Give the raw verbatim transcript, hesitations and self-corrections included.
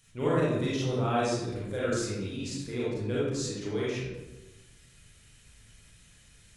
Nor had the vigilant eyes of the Confederacy in the East failed to note the situation.